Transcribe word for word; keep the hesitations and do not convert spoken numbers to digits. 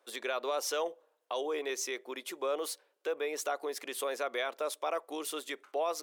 de graduação, a U N C Curitibanos também está com inscrições abertas para cursos de pós-graduação.